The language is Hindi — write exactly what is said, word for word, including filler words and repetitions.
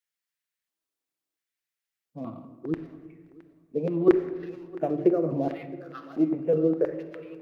हाँ, वही लेकिन वो कम से कम हमारे हमारी टीचर बोलते हैं